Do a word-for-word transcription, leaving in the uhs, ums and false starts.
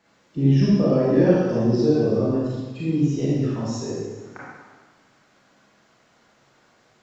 Il joue par ailleurs dans des œuvres dramatiques tunisiennes et françaises.